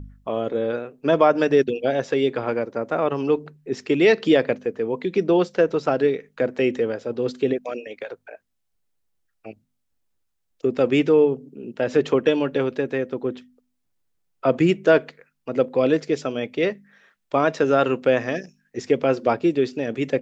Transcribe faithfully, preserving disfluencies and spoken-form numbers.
और अ, मैं बाद में दे दूंगा, ऐसा ये कहा करता था। और हम लोग इसके लिए किया करते थे वो, क्योंकि दोस्त है तो सारे करते ही थे वैसा, दोस्त के लिए कौन नहीं करता है। हाँ, तो तभी तो पैसे छोटे मोटे होते थे तो कुछ। अभी तक मतलब कॉलेज के समय के पांच हजार रुपए हैं इसके पास बाकी, जो इसने अभी तक